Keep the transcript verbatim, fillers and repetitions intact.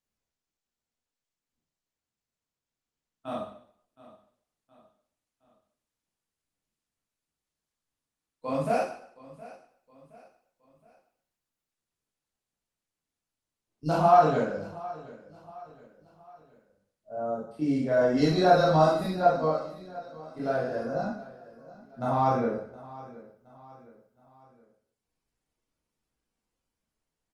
हाँ। कौन सा? कौन सा? कौन सा? कौन सा? नाहरगढ़। नाहरगढ़। नाहरगढ़। नाहरगढ़। ठीक है, ये भी राजा मान सिंह का किला है शायद, है ना? नाहरगढ़। नाहरगढ़। नाहरगढ़। नाहरगढ़।